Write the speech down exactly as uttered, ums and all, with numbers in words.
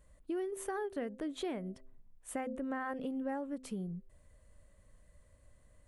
"You insulted the Jind," said the man in velveteen.